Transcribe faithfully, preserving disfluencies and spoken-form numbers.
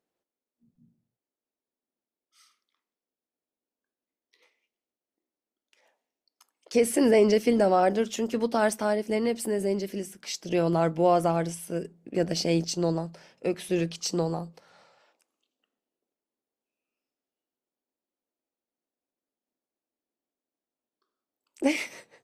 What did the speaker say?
Kesin zencefil de vardır. Çünkü bu tarz tariflerin hepsine zencefili sıkıştırıyorlar. Boğaz ağrısı ya da şey için olan, öksürük için olan.